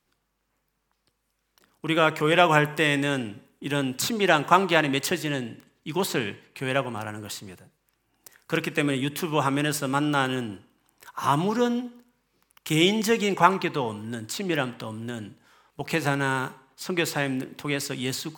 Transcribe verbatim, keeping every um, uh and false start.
우리가 교회라고 할 때에는 이런 친밀한 관계 안에 맺혀지는 이곳을 교회라고 말하는 것입니다. 그렇기 때문에 유튜브 화면에서 만나는 아무런 개인적인 관계도 없는, 친밀함도 없는 목회자나 선교사님 통해서 예수